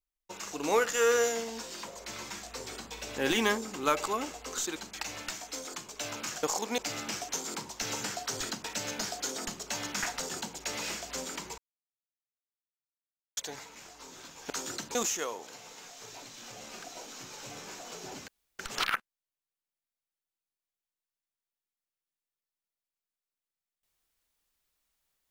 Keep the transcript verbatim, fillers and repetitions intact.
Goedemorgen. Eline, lekker. Goed niet. Nieuwsshow.